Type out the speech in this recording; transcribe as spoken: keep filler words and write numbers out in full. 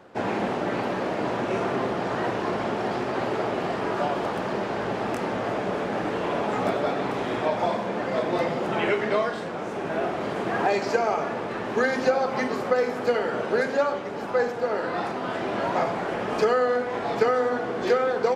Hey, Sean, bridge up, get the space turned. Bridge up, get the space turned. Turn, turn, turn. Don't